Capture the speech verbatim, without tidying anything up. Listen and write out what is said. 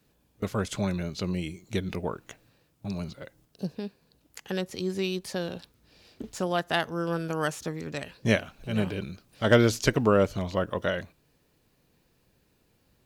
the first twenty minutes of me getting to work on Wednesday. Mm-hmm. And it's easy to to let that ruin the rest of your day. Yeah, and you know? It didn't. Like, I just took a breath and I was like, okay,